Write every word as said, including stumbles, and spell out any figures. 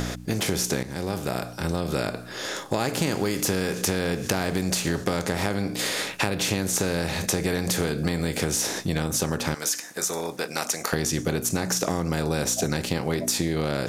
Interesting. I love that. I love that. Well, I can't wait to, to dive into your book. I haven't had a chance to, to get into it, mainly because, you know, the summertime is, is a little bit nuts and crazy, but it's next on my list, and I can't wait to uh,